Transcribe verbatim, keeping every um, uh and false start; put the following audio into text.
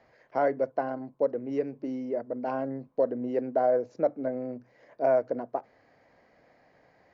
hai bờ tam Podemian pi bandang Podemian đài snut nâng kena pak